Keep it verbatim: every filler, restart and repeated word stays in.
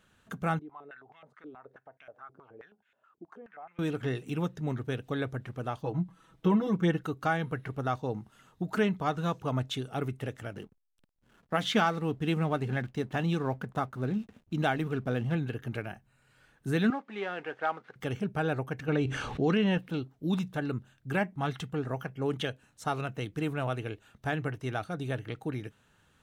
பிராந்தியமான லுகான்ஸ்கில் நடத்தப்பட்ட தாக்குதல்களில் உக்ரைன் ராணுவ வீரர்கள் இருபத்தி மூன்று பேர் கொல்லப்பட்டிருப்பதாகவும் தொன்னூறு பேருக்கு காயம்பட்டிருப்பதாகவும் உக்ரைன் பாதுகாப்பு அமைச்சு அறிவித்திருக்கிறது. ரஷ்ய ஆதரவு பிரிவினவாதிகள் நடத்திய தனியொரு ராக்கெட் தாக்குதலில் இந்த அழிவுகள் பல நிகழ்ந்திருக்கின்றன. ஜெலனோபிலியா என்ற கிராமத்திற்கு அருகில் பல ராக்கெட்டுகளை ஒரே நேரத்தில் ஊதி தள்ளும் கிராட் மல்டிபிள் ராக்கெட் லான்ச்சர் சாதனத்தை பிரிவினவாதிகள் பயன்படுத்தியதாக அதிகாரிகள் கூறியிருக்கிறார்.